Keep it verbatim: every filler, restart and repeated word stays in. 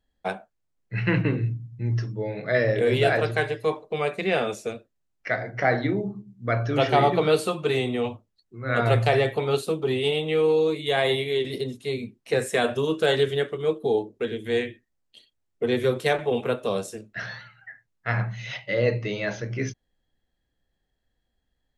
Ah, Muito bom. É, é eu ia verdade. trocar de corpo com uma criança. Ca- caiu, bateu o Trocava com joelho. meu sobrinho. Eu Ah, trocaria com meu sobrinho, e aí ele, ele que quer ser adulto, aí ele vinha pro meu corpo, pra ele ver, pra ele ver o que é bom pra tosse. ah, é, tem essa questão.